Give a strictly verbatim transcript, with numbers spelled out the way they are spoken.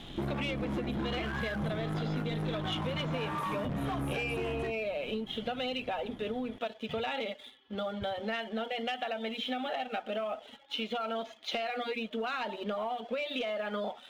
Scoprire queste differenze attraverso siti archeologici, per esempio eh, in Sud America, in Perù in particolare, non, na, non è nata la medicina moderna, però ci sono, c'erano i rituali, no? Quelli erano